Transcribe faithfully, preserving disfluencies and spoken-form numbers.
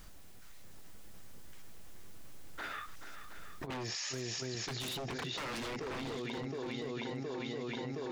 Pues, pues, pues, pues yo siento que todo bien, todo bien, todo bien, todo bien, todo bien, todo bien.